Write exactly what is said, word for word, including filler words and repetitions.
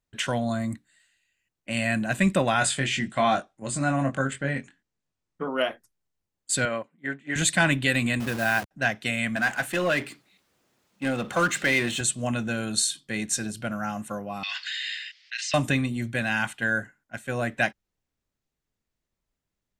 trolling. And I think the last fish you caught, wasn't that on a perch bait? Correct. So you're you're just kind of getting into that that game. And I, I feel like, you know, the perch bait is just one of those baits that has been around for a while. It's something that you've been after. I feel like that